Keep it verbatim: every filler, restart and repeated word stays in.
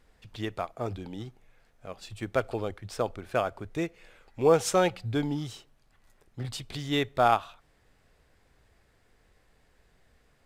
multiplié par un demi. Alors si tu n'es pas convaincu de ça, on peut le faire à côté. Moins cinq demi multiplié par